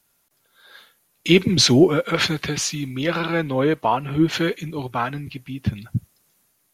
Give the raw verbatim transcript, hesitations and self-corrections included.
Ebenso eröffnete sie mehrere neue Bahnhöfe in urbanen Gebieten.